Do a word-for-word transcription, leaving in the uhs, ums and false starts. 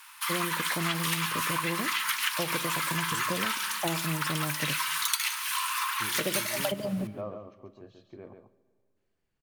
Vente con alguien que te robe o que te saque una pistola para hacer un semáforo. Sí, porque te parece muy complicado los coches, creo.